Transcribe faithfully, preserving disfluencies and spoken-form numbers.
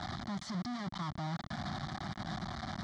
That's a deal, Papa.